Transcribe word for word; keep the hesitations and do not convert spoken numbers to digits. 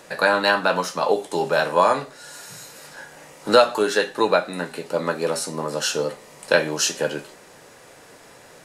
Ajánlnám, bár most már október van, de akkor is egy próbát mindenképpen megér, azt mondom, ez a sör. Tehát jó sikerült.